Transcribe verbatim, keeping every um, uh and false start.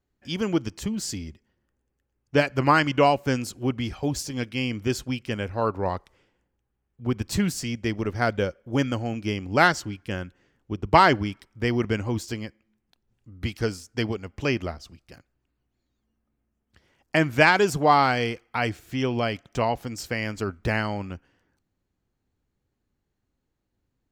even with the two seed, that the Miami Dolphins would be hosting a game this weekend at Hard Rock. With the two seed, they would have had to win the home game last weekend. With the bye week, they would have been hosting it because they wouldn't have played last weekend. And that is why I feel like Dolphins fans are down